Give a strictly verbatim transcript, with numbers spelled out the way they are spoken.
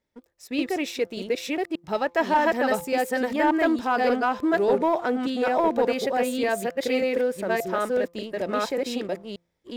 स्वीकरिष्यति शिरति भवतः धनस्य संयतं भागं रोबो अङ्कीय उपदेशकस्य विक्षेत्र संस्थां प्रति गमिष्यति